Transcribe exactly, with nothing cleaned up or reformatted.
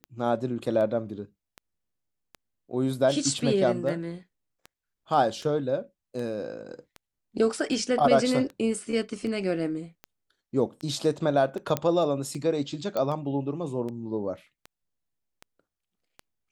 nadir ülkelerden biri. O yüzden iç Hiçbir yerinde mekanda mi? hayır şöyle e, Yoksa işletmecinin araçla inisiyatifine göre mi? yok işletmelerde kapalı alanda sigara içilecek alan bulundurma zorunluluğu var.